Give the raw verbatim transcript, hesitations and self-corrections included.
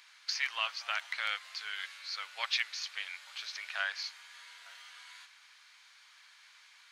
He loves that curb too, so watch him spin, just in case.